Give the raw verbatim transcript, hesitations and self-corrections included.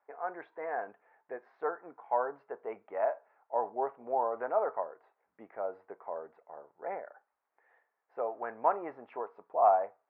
You understand that certain cards that they get are worth more than other cards because the cards are rare. So when money is in short supply,